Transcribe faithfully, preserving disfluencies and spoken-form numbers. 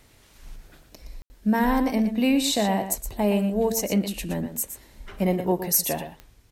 Man in blue shirt playing water instrument in an orchestra.